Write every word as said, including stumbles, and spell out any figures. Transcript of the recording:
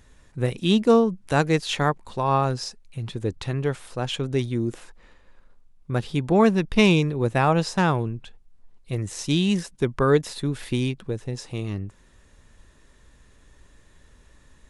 The eagle dug its sharp claws into the tender flesh of the youth, but he bore the pain without a sound, and seized the bird's two feet with his hand.